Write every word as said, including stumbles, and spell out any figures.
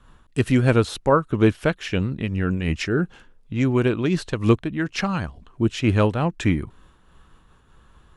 If you had a spark of affection in your nature, you would at least have looked at your child, which she held out to you.